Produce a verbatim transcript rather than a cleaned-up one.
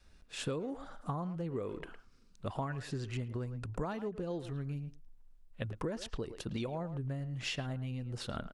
So on they rode, the harnesses jingling, the bridle bells ringing, and the breastplates of the armed men shining in the sun.